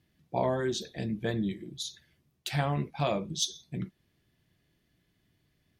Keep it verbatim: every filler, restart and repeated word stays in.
bars and venues, town pubs and